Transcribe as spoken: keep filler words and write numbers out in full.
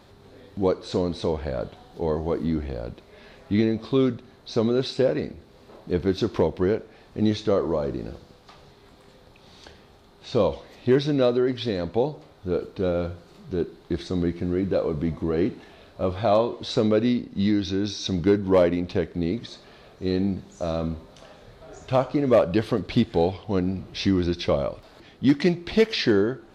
what so-and-so had or what you had. You can include some of the setting if it's appropriate, and you start writing it. So here's another example that, uh, that if somebody can read, that would be great, of how somebody uses some good writing techniques in um, talking about different people when she was a child. You can picture